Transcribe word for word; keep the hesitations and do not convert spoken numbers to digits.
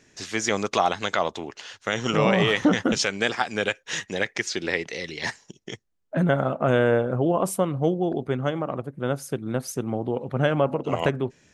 الفيزياء ونطلع على هناك على طول، فاهم اللي هو اه. ايه عشان نلحق نر... نركز في اللي هيتقال يعني. انا آه هو اصلا هو اوبنهايمر على فكره نفس ال- نفس الموضوع. اوبنهايمر برضو اه محتاج